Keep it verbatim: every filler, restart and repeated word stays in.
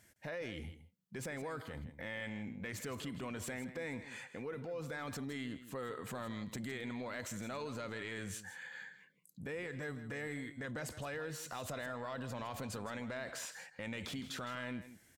hey, this ain't working, and they still keep doing the same thing. And what it boils down to me for from to get into more X's and O's of it is they they they their best players outside of Aaron Rodgers on offensive running backs, and they keep trying